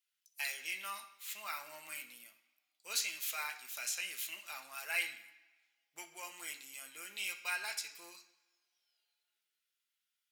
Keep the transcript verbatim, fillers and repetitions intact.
àìríná fún àwọn ọmọ ènìyàn, ó sì ń fa ìfàsẹ́yìn fún àwọn ará ìlú. Gbogbo ọmọ ènìyàn ló ní ipa láti kó